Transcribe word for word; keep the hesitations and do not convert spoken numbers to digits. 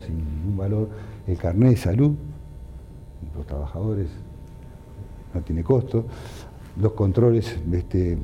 Sin ningún valor. El carnet de salud, los trabajadores, no tiene costo. Los controles este,